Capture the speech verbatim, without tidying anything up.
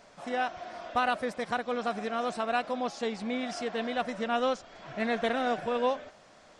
Para festejar con los aficionados habrá como seis mil, siete mil aficionados en el terreno de juego.